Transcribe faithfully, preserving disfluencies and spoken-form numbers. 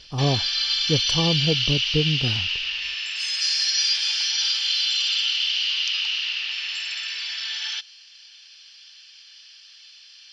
Ah, if Tom had but been that.